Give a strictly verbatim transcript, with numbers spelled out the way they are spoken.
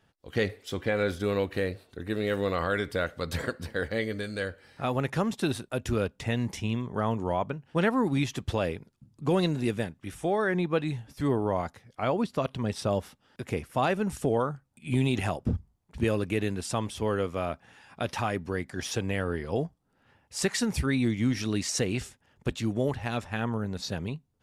Okay, so Canada's doing okay. They're giving everyone a heart attack, but they're they're hanging in there. Uh, when it comes to this, uh, to a ten-team round robin, whenever we used to play, going into the event, before anybody threw a rock, I always thought to myself, okay, five and four, you need help to be able to get into some sort of a, a tiebreaker scenario. Six and three, you're usually safe, but you won't have hammer in the semi.